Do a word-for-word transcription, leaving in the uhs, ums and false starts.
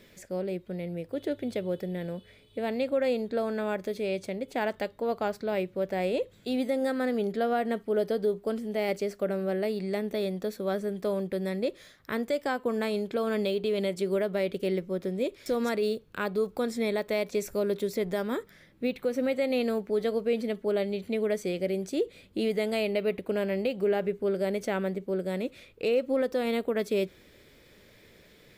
చేసుకోవాలో ఇప్పుడు నేను మీకు చూపించబోతున్నాను. ఇవన్నీ కూడా ఇంట్లో ఉన్న వాటితో చేయొచ్చండి, చాలా తక్కువ కాస్ట్లో అయిపోతాయి. ఈ విధంగా మనం ఇంట్లో వాడిన పూలతో ధూప్ కోన్స్ తయారు చేసుకోవడం వల్ల ఇల్లంతా ఎంతో సువాసనతో ఉంటుందండి. అంతేకాకుండా ఇంట్లో ఉన్న నెగిటివ్ ఎనర్జీ కూడా బయటికి వెళ్ళిపోతుంది. సో మరి ఆ ధూప్ కోన్స్ని ఎలా తయారు చేసుకోవాలో చూసేద్దామా. వీటి కోసమైతే నేను పూజకు ఉపయోగించిన పూలన్నింటినీ కూడా సేకరించి ఈ విధంగా ఎండబెట్టుకున్నానండి. గులాబీ పూలు కానీ చామంతి పూలు కానీ ఏ పూలతో అయినా కూడా చే